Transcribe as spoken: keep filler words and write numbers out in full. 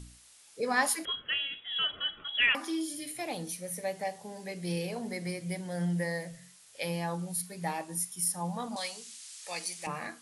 Eu acho que idades diferentes. Você vai estar com um bebê, um bebê demanda é, alguns cuidados que só uma mãe pode dar.